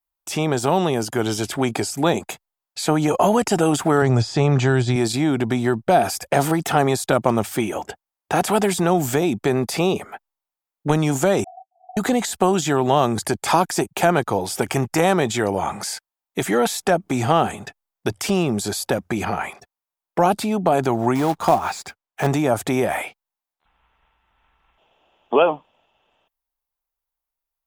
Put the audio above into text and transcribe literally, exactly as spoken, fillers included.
Team is only as good as its weakest link, so you owe it to those wearing the same jersey as you to be your best every time you step on the field. That's why there's no vape in Team. When you vape, you can expose your lungs to toxic chemicals that can damage your lungs. If you're a step behind, the team's a step behind. Brought to you by The Real Cost and the F D A. Hello?